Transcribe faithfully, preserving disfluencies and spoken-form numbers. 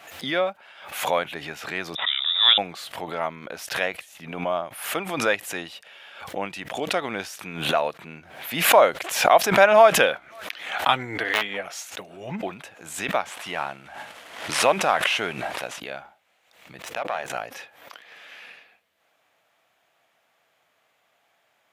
Ihr freundliches Resozialisierungsprogramm. Es trägt die Nummer fünfundsechzig und die Protagonisten lauten wie folgt. Auf dem Panel heute Andreas Dom und Sebastian. Sonntag, schön, dass ihr mit dabei seid.